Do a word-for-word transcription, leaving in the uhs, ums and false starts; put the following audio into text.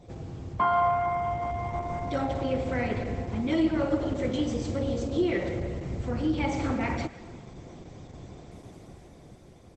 Don't be afraid. I know you are looking for Jesus, but he isn't here, for he has come back to